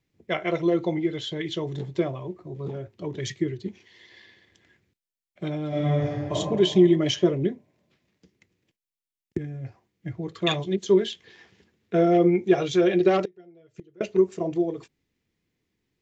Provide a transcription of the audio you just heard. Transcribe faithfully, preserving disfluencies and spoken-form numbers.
ja, erg leuk om hier eens uh, iets over te vertellen ook, over uh, O T security. Uh, als het goed is zien jullie mijn scherm nu. Uh, ik hoor het graag als het niet zo is. Um, ja, dus uh, inderdaad, ik ben uh, Philip Westbroek, verantwoordelijk